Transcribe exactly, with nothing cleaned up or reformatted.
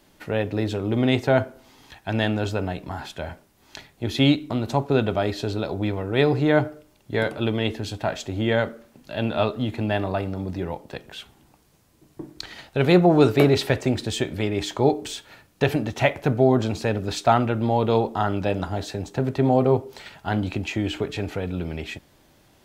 red laser illuminator, and then there's the Nightmaster. You'll see on the top of the device there's a little weaver rail here, your illuminator's attached to here, and uh, you can then align them with your optics. They're available with various fittings to suit various scopes, different detector boards instead of the standard model and then the high sensitivity model, and you can choose which infrared illumination.